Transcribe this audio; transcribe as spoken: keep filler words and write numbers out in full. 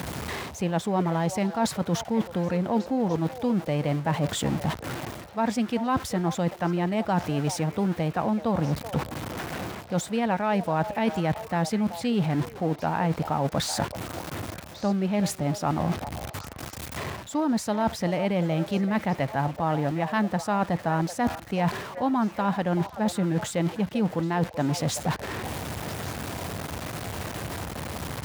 sillä suomalaiseen kasvatuskulttuuriin on kuulunut tunteiden väheksyntä. Varsinkin lapsen osoittamia negatiivisia tunteita on torjuttu. Jos vielä raivoat, äiti jättää sinut siihen, huutaa äiti kaupassa. Tommi Helsteen sanoo. Suomessa lapselle edelleenkin mäkätetään paljon ja häntä saatetaan sättiä oman tahdon, väsymyksen ja kiukun näyttämisestä.